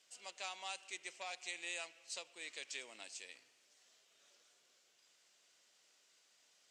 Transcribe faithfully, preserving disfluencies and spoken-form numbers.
मकामात के दिफा के लिए हम सबको इकट्ठे होना चाहिए।